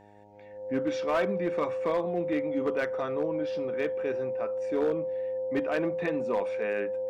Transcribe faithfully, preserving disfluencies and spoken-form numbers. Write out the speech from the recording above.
Wir beschreiben die Verformung gegenüber der kanonischen Repräsentation mit einem Tensorfeld.